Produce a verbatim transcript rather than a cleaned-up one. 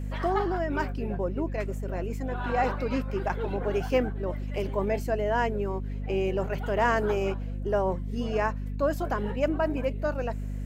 Todo lo demás que involucra que se realicen actividades turísticas, como por ejemplo el comercio aledaño, eh, los restaurantes, los guías, todo eso también van directo a relacionar